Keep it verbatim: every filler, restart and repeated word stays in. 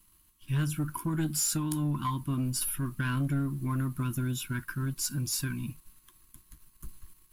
He has recorded solo albums for Rounder, Warner Brothers Records, and Sony.